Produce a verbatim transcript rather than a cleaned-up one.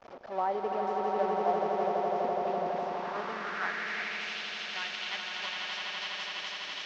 Collided against the